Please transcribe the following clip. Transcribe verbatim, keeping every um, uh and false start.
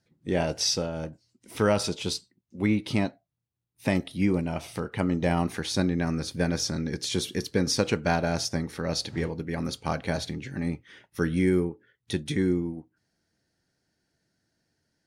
Yeah, it's uh, for us, it's just, we can't thank you enough for coming down, for sending down this venison. It's just, it's been such a badass thing for us to be able to be on this podcasting journey, for you to do